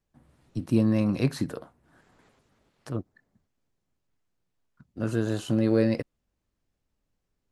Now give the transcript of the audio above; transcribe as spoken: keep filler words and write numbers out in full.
y tienen éxito. Entonces es una buena,